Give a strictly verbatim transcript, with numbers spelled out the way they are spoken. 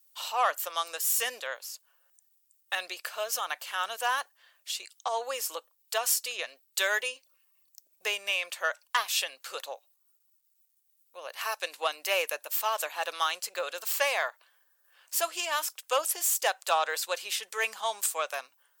hearth among the cinders. And because on account of that, she always looked dusty and dirty, they named her Aschenputtel. Well, it happened one day that the father had a mind to go to the fair. So he asked both his stepdaughters what he should bring home for them,